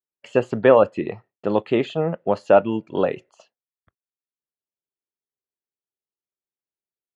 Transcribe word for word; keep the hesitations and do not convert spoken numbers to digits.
Accessibility: the location was settled late.